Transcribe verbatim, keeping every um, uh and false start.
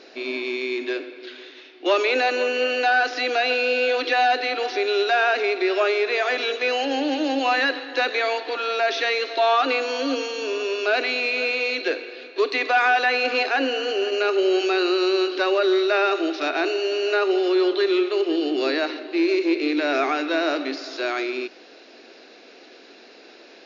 ومن الناس من يجادل في الله بغير علم ويتبع كل شيطان مريد كتب عليه أنه من تولاه فأنه يضله ويهديه إلى عذاب السعير.